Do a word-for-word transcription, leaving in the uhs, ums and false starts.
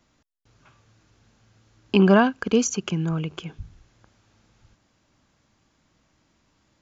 игра крестики нолики